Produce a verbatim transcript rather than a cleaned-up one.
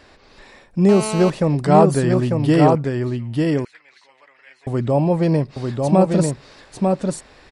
Nils Wilhelm Gade ili Gale ili Gale u ovoj domovini, smatra, smatra